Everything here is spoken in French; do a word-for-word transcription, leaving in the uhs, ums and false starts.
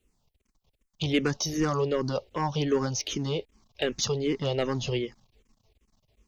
Il est baptisé en l'honneur de Henry Lawrence Kinney, un pionnier et un aventurier.